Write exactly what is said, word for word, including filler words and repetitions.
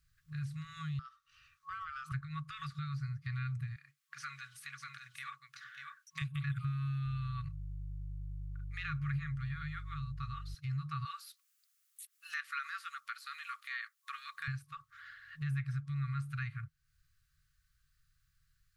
Es muy... como todos los juegos en general de, que son del estilo competitivo, competitivo. Pero... Mira, por ejemplo, yo, yo juego Dota dos y en Dota dos le flameas a una persona y lo que provoca esto es de que se ponga más tryhard.